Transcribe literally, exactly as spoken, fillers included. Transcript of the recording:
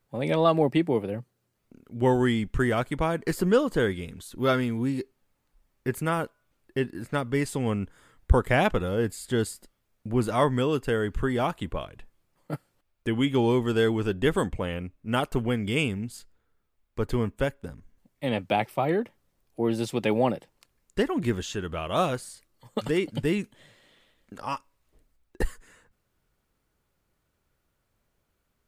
Well, they got a lot more people over there. Were we preoccupied? It's the military games. I mean, we. It's not. It, it's not based on per capita. It's just, was our military preoccupied? Did we go over there with a different plan, not to win games, but to infect them? And it backfired? Or is this what they wanted? They don't give a shit about us. They they. Uh,